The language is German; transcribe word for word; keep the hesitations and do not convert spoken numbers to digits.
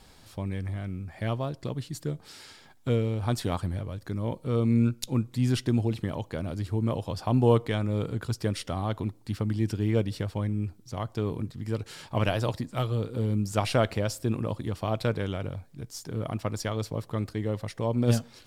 von den Herrn Herwald, glaube ich, hieß der. Äh, Hans-Joachim Herwald, genau. Ähm, und diese Stimme hole ich mir auch gerne. Also ich hole mir auch aus Hamburg gerne äh, Christian Stark und die Familie Dreger, die ich ja vorhin sagte. Und wie gesagt, aber da ist auch die Sache, ähm, Sascha, Kerstin und auch ihr Vater, der leider letzt, äh, Anfang des Jahres, Wolfgang Dreger, verstorben ist. Ja.